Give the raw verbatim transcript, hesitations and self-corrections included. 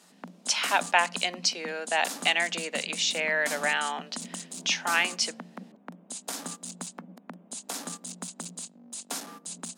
tap back into that energy that you shared around trying to